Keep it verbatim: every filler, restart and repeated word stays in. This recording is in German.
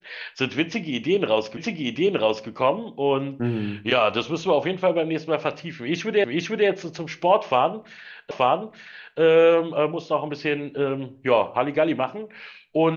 Sind witzige Ideen raus, witzige Ideen rausgekommen und Mhm. ja, das müssen wir auf jeden Fall beim nächsten Mal vertiefen. Ich würde, ich würde jetzt so zum Sport fahren, fahren, ähm, äh, muss noch ein bisschen, ähm, ja, Halligalli machen und